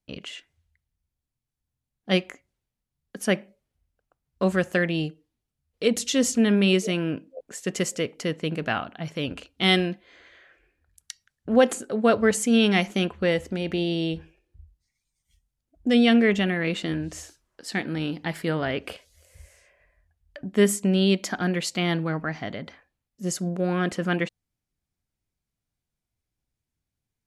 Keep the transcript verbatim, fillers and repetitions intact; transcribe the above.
age. Like, it's like over thirty. It's just an amazing statistic to think about, I think. And what's what we're seeing, I think, with maybe the younger generations, certainly, I feel like this need to understand where we're headed, this want of understanding